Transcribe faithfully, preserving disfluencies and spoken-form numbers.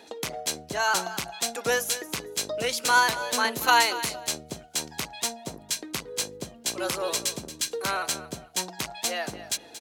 Ja, du bist nicht mal mein Feind. Oder so. Ah.